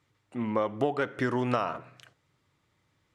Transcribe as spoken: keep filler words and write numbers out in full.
бога Перуна.